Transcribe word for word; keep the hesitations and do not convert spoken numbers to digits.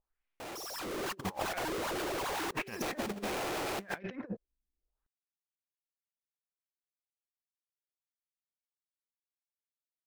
I think that